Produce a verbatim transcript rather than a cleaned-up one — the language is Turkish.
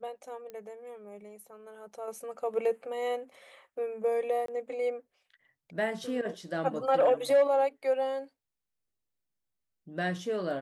Ben tahammül edemiyorum öyle insanları, hatasını kabul etmeyen, böyle ne bileyim, Ben şey açıdan kadınları bakıyorum. obje olarak gören. Ben şey olarak